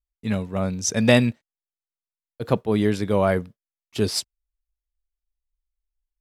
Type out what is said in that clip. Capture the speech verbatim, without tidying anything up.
you know, runs. And then a couple of years ago, I just